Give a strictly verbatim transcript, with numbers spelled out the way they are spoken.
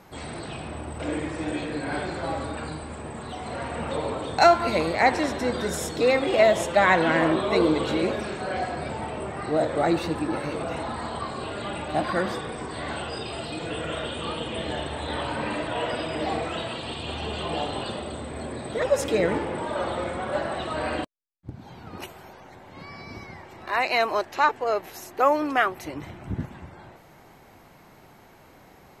Okay, I just did this scary ass skyline thingamajig. What? Why are you shaking your head? That hurts. That was scary. I am on top of Stone Mountain.